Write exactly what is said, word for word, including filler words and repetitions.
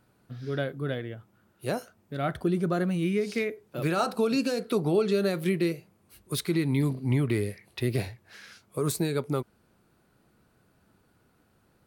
Good good idea. या विराट कोहली के बारे में यही है कि विराट कोहली का एक तो गोल जो है ना एवरी डे उसके लिए न्यू न्यू डे है, ठीक है, और उसने एक अपना